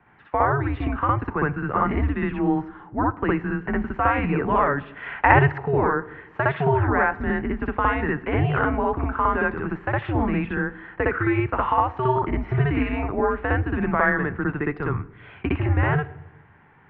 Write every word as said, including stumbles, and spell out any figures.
far-reaching consequences on individuals, workplaces, and society at large. At its core, sexual harassment is defined as any unwelcome conduct of a sexual nature that creates a hostile, intimidating, or offensive environment for the victim. It can manifest